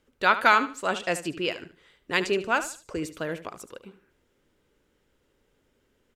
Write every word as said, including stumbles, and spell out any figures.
dot com slash S D P N. nineteen plus, please play responsibly.